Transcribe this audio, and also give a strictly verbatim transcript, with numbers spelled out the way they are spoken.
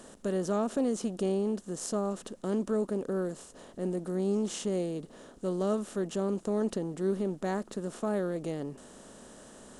But as often as he gained the soft, unbroken earth and the green shade, the love for John Thornton drew him back to the fire again.